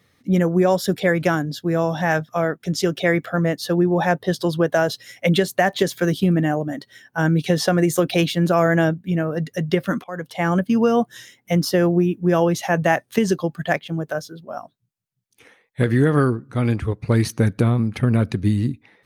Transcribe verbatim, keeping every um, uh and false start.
You know, we also carry guns. We all have our concealed carry permit, so we will have pistols with us, and just that's just for the human element, um, because some of these locations are in a you know a, a different part of town, if you will, and so we we always have that physical protection with us as well. Have you ever gone into a place that um, turned out to be